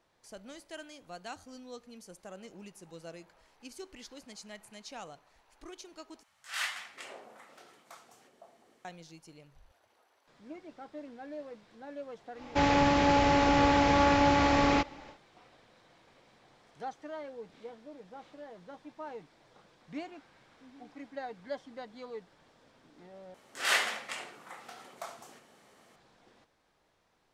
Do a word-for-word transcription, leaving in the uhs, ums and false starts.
С одной стороны, вода хлынула к ним со стороны улицы Бозарык. И все пришлось начинать сначала. Впрочем, как вот сами жители. Люди, которые на левой, на левой стороне застраивают, я же говорю, застраивают, засыпают берег, укрепляют, для себя делают. Э